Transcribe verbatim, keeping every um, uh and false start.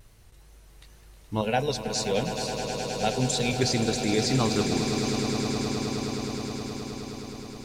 Malgrat les pressions, va aconseguir que s'investiguessin els abusos.